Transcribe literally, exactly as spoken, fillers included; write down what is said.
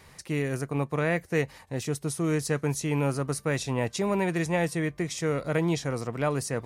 законопроекти, що стосуються пенсійного забезпечення. Чим вони відрізняються від тих, що раніше розроблялися?